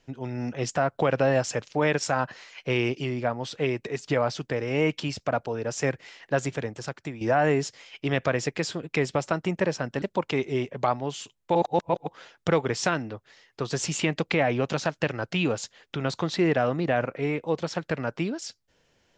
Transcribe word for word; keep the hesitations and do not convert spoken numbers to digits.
un- esta cuerda de hacer fuerza eh, y digamos eh, es- lleva su T R X para poder hacer las diferentes actividades y me parece que es, un- que es bastante interesante porque eh, vamos poco a poco progresando. Entonces sí siento que hay otras alternativas. ¿Tú no has considerado mirar eh, otras alternativas?